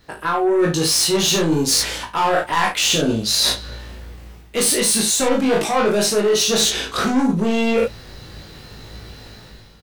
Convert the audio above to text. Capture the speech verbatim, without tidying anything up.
our decisions, our actions. It's, it's to so be a part of us that it's just who we